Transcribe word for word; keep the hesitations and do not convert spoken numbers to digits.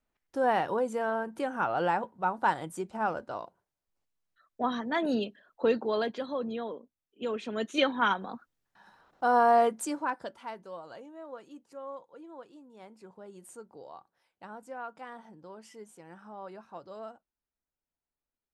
对，我已经订好了来往返的机票了都。哇，那你回国了之后，你有有什么计划吗？呃，计划可太多了，因为我一周，因为我一年只回一次国，然后就要干很多事情，然后有好多